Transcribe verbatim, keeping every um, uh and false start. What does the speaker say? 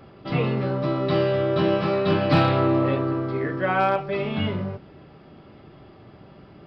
As a teardrop in